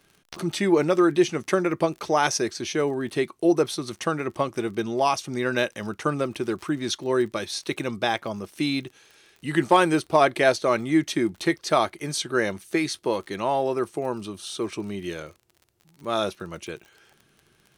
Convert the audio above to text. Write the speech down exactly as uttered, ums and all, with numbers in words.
Welcome to another edition of Turn to the Punk Classics, a show where we take old episodes of Turn to the Punk that have been lost from the internet and return them to their previous glory by sticking them back on the feed. You can find this podcast on YouTube, TikTok, Instagram, Facebook, and all other forms of social media. Well, that's pretty much it.